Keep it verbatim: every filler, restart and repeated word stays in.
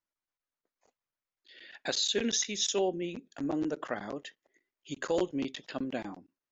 As soon as he saw me among the crowd, he called me to come down.